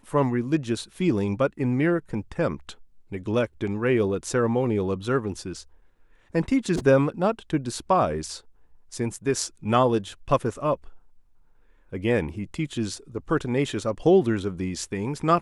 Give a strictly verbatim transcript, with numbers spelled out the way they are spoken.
from religious feeling, but in mere contempt, neglect, and rail at ceremonial observances, and teaches them not to despise, since this knowledge puffeth up. Again, he teaches the pertinacious upholders of these things not